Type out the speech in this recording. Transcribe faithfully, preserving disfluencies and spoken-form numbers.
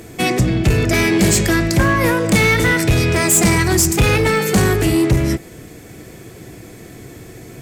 Denn ich Gott treu und gerecht, dass er ist Fehler vergibt.